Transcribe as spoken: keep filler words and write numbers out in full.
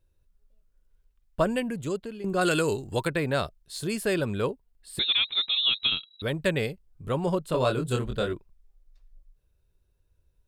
పన్నెండు జ్యోతిర్లింగాలలో ఒకటైన శ్రీశైలంలో వెంటనే బ్రహ్మోత్సవాలు జరుపుతారు.